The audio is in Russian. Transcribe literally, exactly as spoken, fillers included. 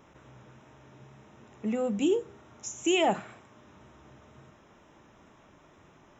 люби всех